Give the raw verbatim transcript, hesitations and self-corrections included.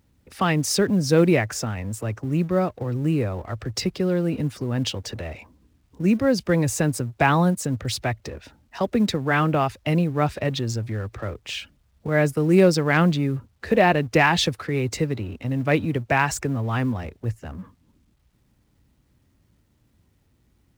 find certain zodiac signs like Libra or Leo are particularly influential today. Libras bring a sense of balance and perspective, helping to round off any rough edges of your approach, whereas the Leos around you could add a dash of creativity and invite you to bask in the limelight with them.